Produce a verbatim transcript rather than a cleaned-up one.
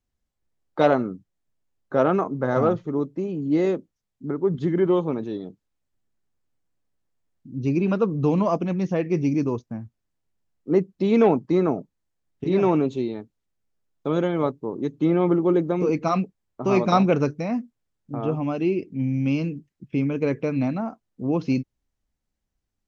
करण। करण, वैभव, हाँ। श्रुति, ये बिल्कुल जिगरी दोस्त होने चाहिए। जिगरी मतलब दोनों अपने अपनी साइड के जिगरी दोस्त हैं। नहीं, तीनों तीनों ठीक तीनों है। होने चाहिए। समझ रहे हो मेरी बात को? ये तीनों बिल्कुल एकदम। तो एक काम तो हाँ, एक काम बताओ। कर सकते हैं। जो हाँ, हमारी मेन फीमेल कैरेक्टर है ना, वो सीधा